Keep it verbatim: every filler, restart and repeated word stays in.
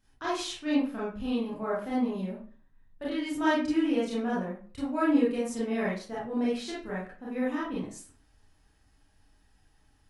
I shrink from paining or offending you, but it is my duty as your mother to warn you against a marriage that will make shipwreck of your happiness.